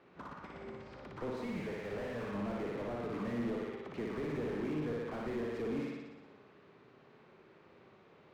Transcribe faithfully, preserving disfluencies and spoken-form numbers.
Possibile che Lemmer non abbia trovato di meglio che vendere Wind a degli azionisti?